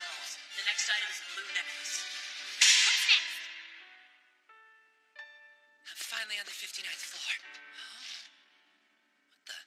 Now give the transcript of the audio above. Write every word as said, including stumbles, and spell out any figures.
The next item is a blue necklace. What's next? I'm finally on the fifty-ninth floor. Huh? What the?